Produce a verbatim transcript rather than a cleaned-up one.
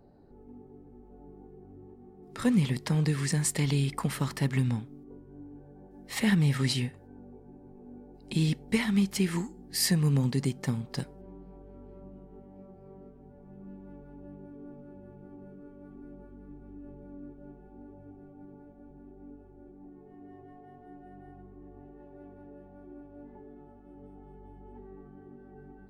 Prenez le temps de vous installer confortablement. Fermez vos yeux et permettez-vous ce moment de détente.